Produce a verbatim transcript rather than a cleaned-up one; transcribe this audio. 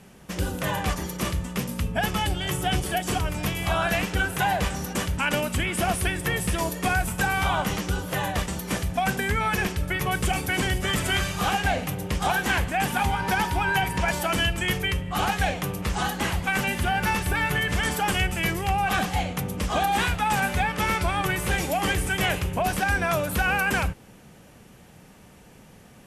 Heavenly sensation, all inclusive. I know Jesus is the superstar. On the road, people jumping in the street. All day, all night. There's a wonderful expression in the beat. All day, all night. An eternal celebration in the road. All day, all night. Forever and ever, how we sing, how we sing it. Hosanna, Hosanna.